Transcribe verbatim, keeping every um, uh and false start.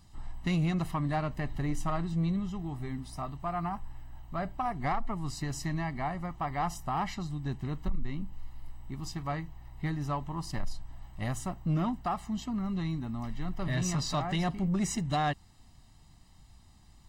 tem renda familiar até três salários mínimos, o governo do estado do Paraná vai pagar para você a C N H e vai pagar as taxas do Detran também, e você vai realizar o processo. Essa não está funcionando ainda, não adianta vir. Essa só tem a publicidade.